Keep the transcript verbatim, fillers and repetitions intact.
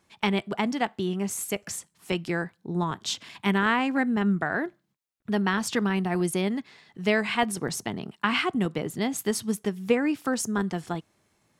And it ended up being a six-figure launch. And I remember the mastermind I was in, their heads were spinning. I had no business. This was the very first month of like